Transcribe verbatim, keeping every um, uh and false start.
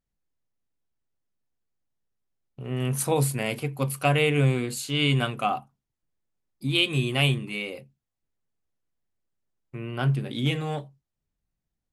うん、そうですね。結構疲れるし、なんか、家にいないんで、うん、なんていうの、家の、